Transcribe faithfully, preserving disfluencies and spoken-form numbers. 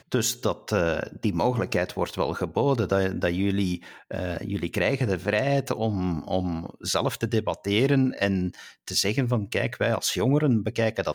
Dus dat, uh, die mogelijkheid wordt wel geboden, dat, dat jullie, uh, jullie krijgen de vrijheid om, om zelf te debatteren en te zeggen van kijk, wij als jongeren bekijken dat